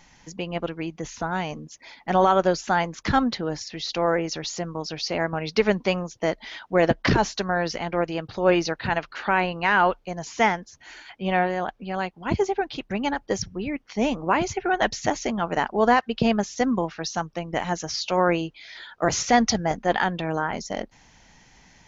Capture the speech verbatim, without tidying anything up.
is being able to read the signs. And a lot of those signs come to us through stories or symbols or ceremonies, different things that where the customers and or the employees are kind of crying out in a sense. You know, you're like, why does everyone keep bringing up this weird thing? Why is everyone obsessing over that? Well, that became a symbol for something that has a story or a sentiment that underlies it.